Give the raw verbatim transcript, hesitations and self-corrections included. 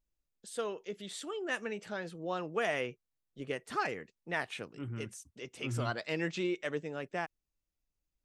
so if you swing that many times one way, you get tired naturally. Mm-hmm. It's it takes mm-hmm. a lot of energy, everything like that.